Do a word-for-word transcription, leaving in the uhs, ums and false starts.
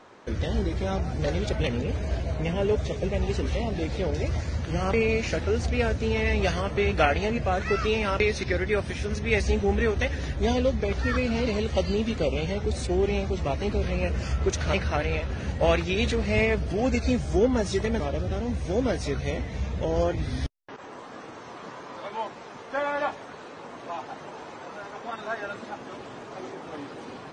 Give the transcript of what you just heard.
चलते हैं। देखिए आप, मैंने भी चप्पल पहनी है, यहाँ लोग चप्पल पहन के चलते हैं। आप देखे होंगे यहाँ पे शटल्स भी आती हैं, यहाँ पे गाड़ियाँ भी पार्क होती हैं, यहाँ पे सिक्योरिटी ऑफिशियल्स भी ऐसे ही घूम रहे होते हैं। यहाँ लोग बैठे हुए हैं, चहलकदमी भी कर रहे हैं, कुछ सो रहे हैं, कुछ बातें कर रहे हैं, कुछ खाने खा रहे हैं। और ये जो है वो देखिए वो मस्जिद है, मैं बता रहा हूँ वो मस्जिद है। और